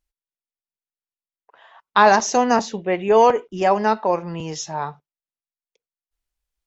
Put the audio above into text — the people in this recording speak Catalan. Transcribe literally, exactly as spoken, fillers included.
A la zona superior hi ha una cornisa.